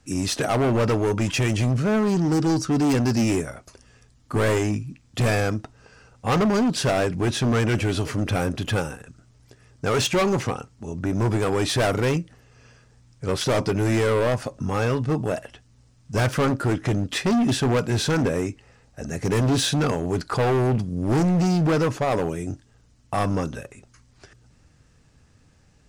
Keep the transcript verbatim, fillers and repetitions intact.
East, our weather will be changing very little through the end of the year. Gray, damp, on the mild side with some rain or drizzle from time to time. Now a stronger front will be moving our way Saturday. It'll start the new year off mild but wet. That front could continue some wet this Sunday, and that could end in snow with cold, windy weather following on Monday.